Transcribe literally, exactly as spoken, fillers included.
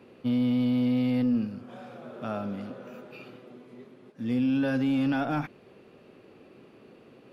آمين للذين أحسنوا